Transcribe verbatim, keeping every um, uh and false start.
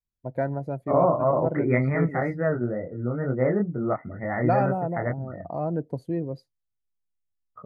مكان مثلا فيه اه ورد اه احمر اوكي، يعني هي للتصوير مش بس. عايزة ال- اللون الغالب بالاحمر، هي عايزاه لا بس لا في لا، حاجات اه, ما. آه للتصوير بس.